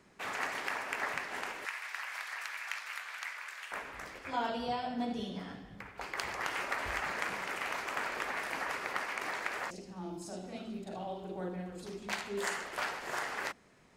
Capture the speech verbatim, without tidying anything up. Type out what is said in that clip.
Claudia Medina. To come. So thank you to all of the board members. Would you please